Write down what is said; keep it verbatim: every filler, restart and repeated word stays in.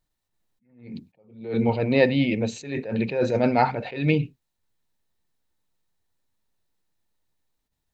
إمم، طب ال المغنية دي مثلت قبل كده زمان مع أحمد حلمي؟